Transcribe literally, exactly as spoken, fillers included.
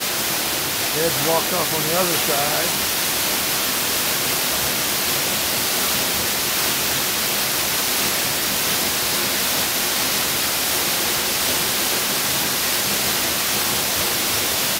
Ed's walked off on the other side.